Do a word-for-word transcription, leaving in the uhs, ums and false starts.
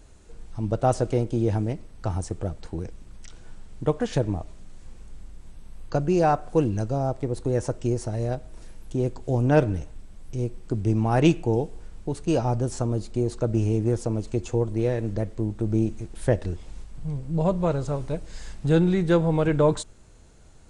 हम बता सकें कि ये हमें कहाँ से प्राप्त हुए। डॉक्टर शर्मा, कभी आपको लगा, आपके पास कोई ऐसा केस आया कि एक ओनर ने एक बीमारी को उसकी आदत समझ के, उसका बिहेवियर समझ के छोड़ दिया and that prove to be fatal? बहुत बार ऐसा होता है। जनरली जब हमारे डॉग्स